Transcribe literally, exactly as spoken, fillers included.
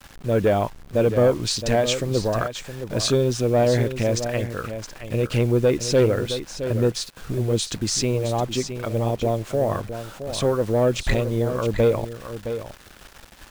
no doubt, that a boat was detached from the bark as soon as the latter had cast anchor, and it came with eight sailors, amidst whom was to be seen an object of an oblong form, a sort of large pannier or bale.